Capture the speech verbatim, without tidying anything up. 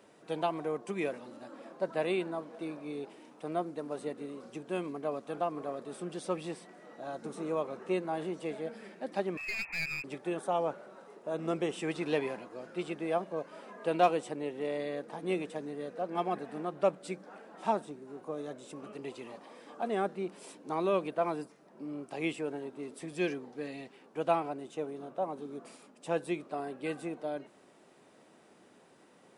Tendamado two years. The Dari of the Tonam Dembasiati, Jugdum Mandava, Tendamada, the Sunji subjects to see Yoga, Naji, Tajim Jugdum Sawa, Numbe Shivaji Levia, teach the uncle, Tendaga Chanere, Tanya Chanere, Namada do not dub chick, housing, Yajim with the Nigeria. And the Nalo Gitana. Tagisho and the Suzuri, Rodan and the Chevina, Chazik, Gazik,